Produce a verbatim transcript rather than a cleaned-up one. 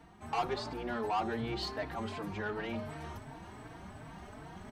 Augustiner lager yeast that comes from Germany.